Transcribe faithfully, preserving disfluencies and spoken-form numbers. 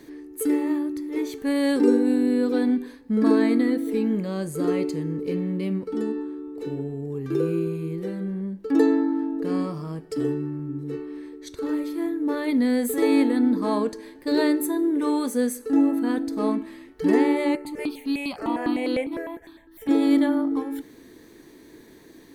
Zärtlich berühren meine Fingersaiten in dem Ukulelengarten. Streicheln meine Seelenhaut, grenzenloses Urvertrauen trägt mich wie eine Feder auf